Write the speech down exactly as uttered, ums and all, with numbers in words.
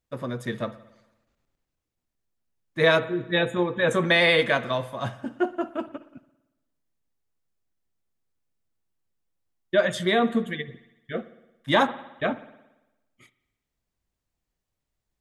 davon erzählt habe. Der, der so, der so mega drauf war. Ja, ist schwer und tut weh. Ja, ja, ja.